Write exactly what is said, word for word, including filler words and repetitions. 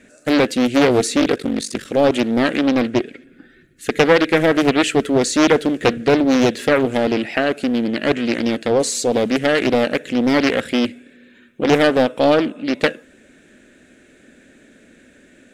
التي هي وسيلة لاستخراج الماء من البئر، فكذلك هذه الرشوة وسيلة كالدلو يدفعها للحاكم من أجل أن يتوصل بها إلى أكل مال أخيه، ولهذا قال لتأ